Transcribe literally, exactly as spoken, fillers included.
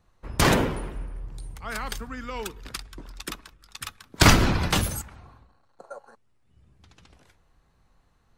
I have to reload.